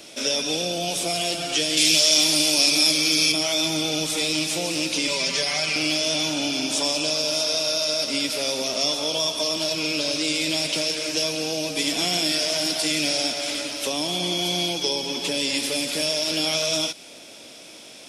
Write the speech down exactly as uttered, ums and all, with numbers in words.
كذبوا فنجيناه ومن معه في الفلك وجعلناهم خلائف وأغرقنا الذين كذبوا بآياتنا فانظر كيف كان عاقبة